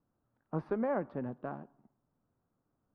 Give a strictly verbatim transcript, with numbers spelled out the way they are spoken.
A Samaritan at that.